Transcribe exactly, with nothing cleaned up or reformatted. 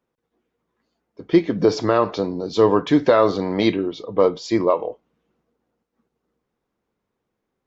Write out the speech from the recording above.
The peak of this mountain is over two thousand meters above sea level.